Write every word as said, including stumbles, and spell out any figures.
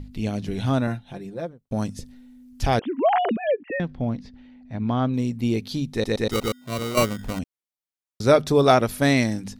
DeAndre Hunter had eleven points. Ty ten points. And Mamdi Diakite had eleven points. It was up to a lot of fans